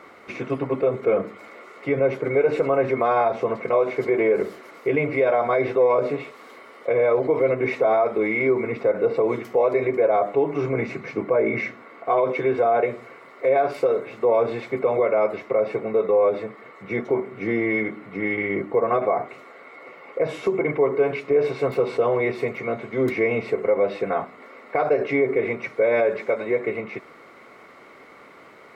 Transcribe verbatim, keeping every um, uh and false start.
Instituto Butantan, que nas primeiras semanas de março ou no final de fevereiro ele enviará mais doses. É, o governo do estado e o Ministério da Saúde podem liberar todos os municípios do país a utilizarem essas doses que estão guardadas para a segunda dose de, de, de Coronavac. É super importante ter essa sensação e esse sentimento de urgência para vacinar. Cada dia que a gente pede, cada dia que a gente